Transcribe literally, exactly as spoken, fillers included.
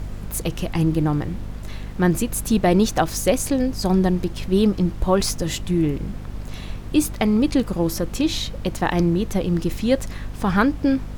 Sitzecke eingenommen. Man sitzt hierbei nicht auf Sesseln, sondern bequem in Polsterstühlen. Ist ein mittelgroßer Tisch, etwa ein Meter im Geviert, vorhanden,